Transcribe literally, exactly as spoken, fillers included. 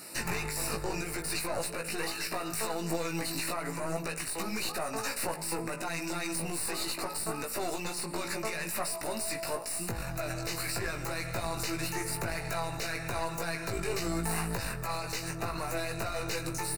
Nix, ohne Witz, ich war aufs Bett lächeln spannend. Frauen wollen mich nicht, frage, warum bettelst du mich dann? Fotze, bei deinen Lines muss ich, ich kotzen. In der Vorrunde zum Gold kann dir ein Fass Bronzi protzen. äh, Du kriegst hier einen Breakdown, für dich geht's back down, back down, back to the roots. Arch, I'm a Red, denn du bist